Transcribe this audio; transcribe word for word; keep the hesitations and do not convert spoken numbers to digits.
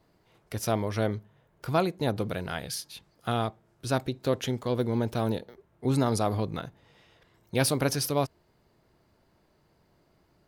keď sa môžem kvalitne a dobre najesť a zapiť to čímkoľvek momentálne uznám za vhodné. Ja som precestoval